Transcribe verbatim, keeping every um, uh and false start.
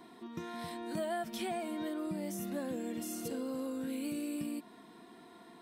Love came and whispered a story.